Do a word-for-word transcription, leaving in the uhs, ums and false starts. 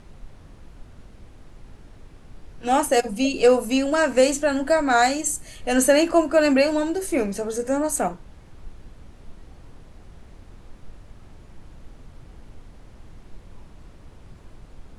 Nossa, eu vi, eu vi uma vez pra nunca mais. Eu não sei nem como que eu lembrei o nome do filme, só pra você ter uma noção.